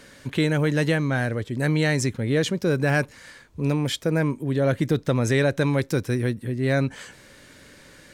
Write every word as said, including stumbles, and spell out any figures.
kéne, hogy legyen már, vagy hogy nem hiányzik, meg ilyesmit, tudod, de hát na most nem úgy alakítottam az életem, vagy tudod, hogy, hogy, hogy ilyen